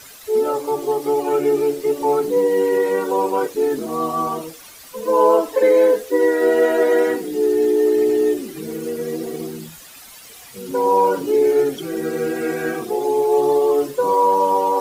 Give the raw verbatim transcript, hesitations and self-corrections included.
яко позволились помиловать нас воскресенье, но не живут.